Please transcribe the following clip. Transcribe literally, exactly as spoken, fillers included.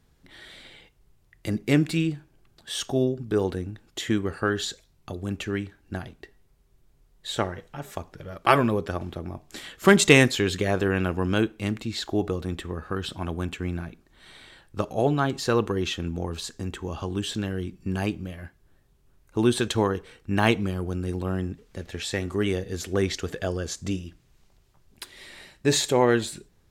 An empty school building to rehearse a wintry night. Sorry, I fucked that up. I don't know what the hell I'm talking about. French dancers gather in a remote, empty school building to rehearse on a wintry night. The all-night celebration morphs into a hallucinatory nightmare. Hallucinatory nightmare when they learn that their sangria is laced with L S D. This stars